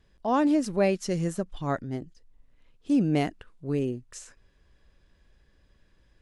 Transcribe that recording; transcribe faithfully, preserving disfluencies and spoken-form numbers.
On his way to his apartment, he met Wiggs.